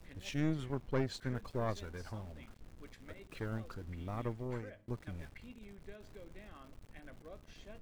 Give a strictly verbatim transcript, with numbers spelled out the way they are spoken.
The shoes were placed in a closet at home, but Karen could not avoid looking at them. P D U does go down, an abrupt shut